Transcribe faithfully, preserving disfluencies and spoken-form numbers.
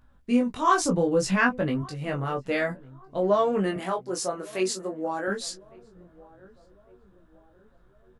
The impossible was happening to him out there, alone and helpless on the face of the waters.